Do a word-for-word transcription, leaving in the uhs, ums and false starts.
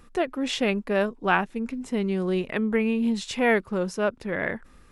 at Grushenka, laughing continually and bringing his chair close up to her.